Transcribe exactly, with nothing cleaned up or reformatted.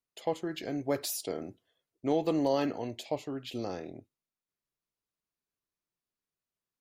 Totteridge and Whetstone, Northern line on Totteridge Lane.